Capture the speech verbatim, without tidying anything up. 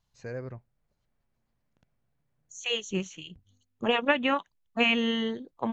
cerebro. Sí, sí, sí. Por ejemplo, yo, el, como